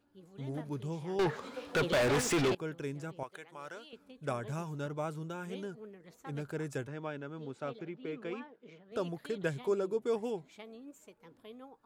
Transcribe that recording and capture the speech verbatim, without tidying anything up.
मूं ॿुधो हो त पेरिस जी लोकल ट्रेन जा पॉकेट मार ॾाढा हुनरबाज़ हूंदा आहिनि। इन करे जॾहिं मां इन में मुसाफ़िरी पे कई त मूंखे दहिको लॻो पियो हो।